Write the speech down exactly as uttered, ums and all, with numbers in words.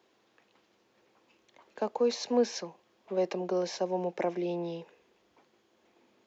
Какой смысл в этом голосовом управлении?